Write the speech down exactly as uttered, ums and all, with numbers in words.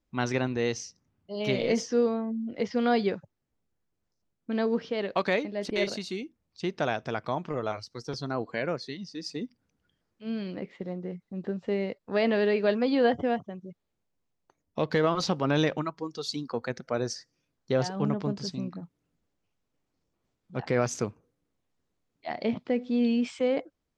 más grande es. Eh, ¿Qué es? Es un, es un hoyo, un agujero Ok, en la sí, Tierra. sí, sí. Sí, te la, te la compro. La respuesta es un agujero, sí, sí, sí. Mm, excelente. Entonces, bueno, pero igual me ayudaste bastante. Ok, vamos a ponerle uno punto cinco. ¿Qué te parece? Llevas Ya, uno uno punto punto cinco. cinco. Ok, Ya, vas tú. ya. Este aquí dice.